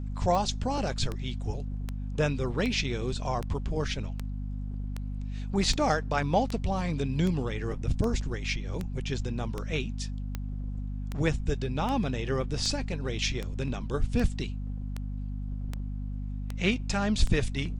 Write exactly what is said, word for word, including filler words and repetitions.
cross products are equal, then the ratios are proportional. We start by multiplying the numerator of the first ratio, which is the number eight, with the denominator of the second ratio, the number fifty. eight times fifty